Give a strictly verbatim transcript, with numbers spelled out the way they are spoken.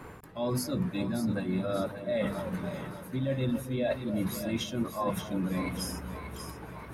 Also began the year at Philadelphia in its session of Congress.